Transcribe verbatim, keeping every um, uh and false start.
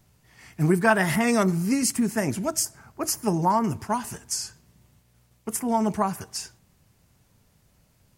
And we've got to hang on these two things. What's, what's the law and the prophets? What's the law and the prophets?